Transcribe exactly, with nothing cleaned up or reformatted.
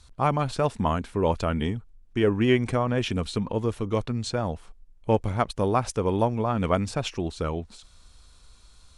I myself might, for aught I knew, be a reincarnation of some other forgotten self, or perhaps the last of a long line of ancestral selves.